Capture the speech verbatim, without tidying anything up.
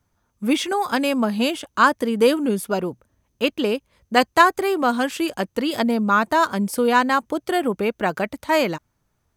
વિષ્ણુ અને મહેશ આ ત્રિદેવનું સ્વરૂપ, એટલે દત્તાત્રેય મહર્ષિ અત્રિ અને માતા અનસૂયાના પુત્રરૂપે પ્રગટ થયેલા.